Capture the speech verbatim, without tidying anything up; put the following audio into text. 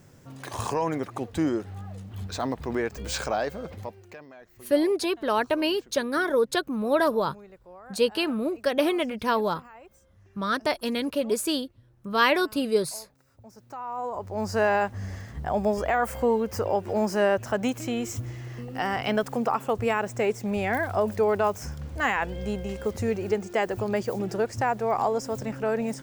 Groninger cultuur सामने proberen te beschrijven wat kenmerkt film जे plot में चङा रोचक मोड़ हुआ जेके मूं कॾहिं न ॾिठा हुआ। मां त इन्हनि खे ॾिसी वाइड़ो थी वियुसि। Onze taal, op onze op ons erfgoed, op onze tradities. Uh, en dat komt de afgelopen jaren steeds meer, ook doordat nou ja, die, die cultuur, de identiteit ook wel een beetje onder druk staat door alles wat er in Groningen is